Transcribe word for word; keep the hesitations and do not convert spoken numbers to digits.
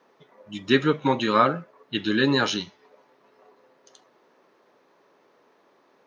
du développement durable et de l'énergie.